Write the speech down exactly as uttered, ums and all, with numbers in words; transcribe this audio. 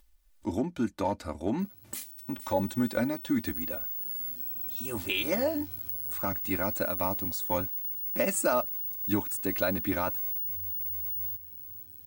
rumpelt dort herum und kommt mit einer Tüte wieder. »Juwelen?« fragt die Ratte erwartungsvoll. »Besser«, juchzt der kleine Pirat.